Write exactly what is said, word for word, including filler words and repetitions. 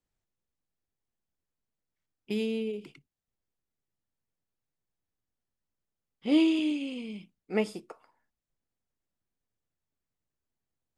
Y México.